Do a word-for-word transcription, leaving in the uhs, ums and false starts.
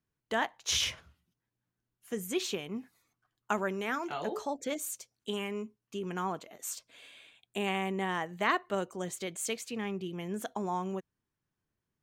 Dutch physician, a renowned oh. occultist and demonologist. And uh, that book listed sixty-nine demons along with